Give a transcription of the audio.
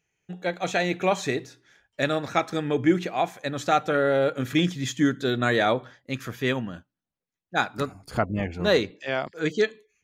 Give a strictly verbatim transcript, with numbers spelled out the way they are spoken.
Kijk, als jij in je klas zit en dan gaat er een mobieltje af en dan staat er een vriendje die stuurt uh, naar jou, ik verveel me. Ja, dat... Het gaat nergens over. Nee, ja. Weet je,